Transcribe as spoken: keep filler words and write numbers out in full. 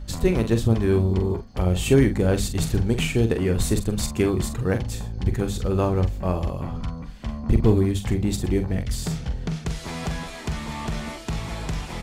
First thing I just want to uh, show you guys is to make sure that your system scale is correct, because a lot of uh, people who use three D Studio Max